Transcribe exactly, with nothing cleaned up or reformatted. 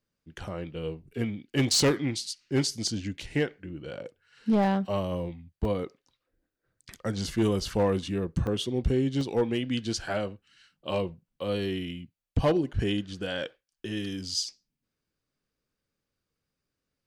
kind of. In in certain instances, you can't do that. Yeah. Um, but I just feel as far as your personal pages, or maybe just have a a public page that is